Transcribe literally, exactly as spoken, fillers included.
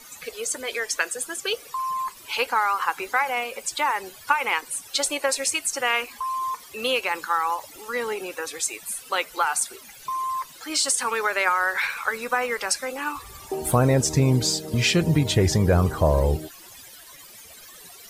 Could you submit your expenses this week? Hey, Carl. Happy Friday. It's Jen. Finance. Just need those receipts today. Me again, Carl. Really need those receipts. Like last week. Please just tell me where they are. Are you by your desk right now? Finance teams, you shouldn't be chasing down Carl.